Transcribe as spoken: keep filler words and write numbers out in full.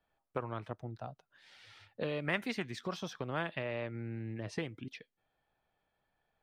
per un'altra puntata. Eh, Memphis il discorso secondo me è, è semplice.